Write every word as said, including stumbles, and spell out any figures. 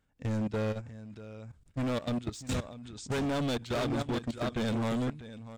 And uh, and uh, you know, I'm just, you know, I'm just right now. My job is working for Dan Harmon.